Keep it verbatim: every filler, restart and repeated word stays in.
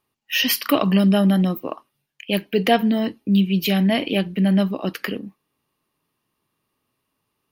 "Wszystko oglądał na nowo, jakby dawno nie widziane, jakby na nowo odkrył."